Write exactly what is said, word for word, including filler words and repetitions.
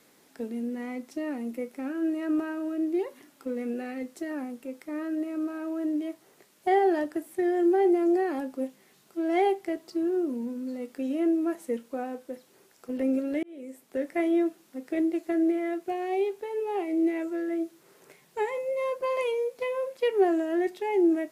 Kulina chanke kanya maundia, kulina chanke kanya maundia. Ela kusur manyangagwe, kuleka tum, leku yen masir kwape. Kulingilis to kayum, makundi kanya bai ben manya bling. Manya bling, jam chirmala le train